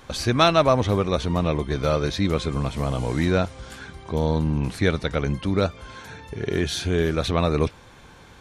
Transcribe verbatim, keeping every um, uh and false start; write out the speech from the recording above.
semana, vamos a ver la semana lo que da de sí, va a ser una semana movida, con cierta calentura. Es eh, la semana de los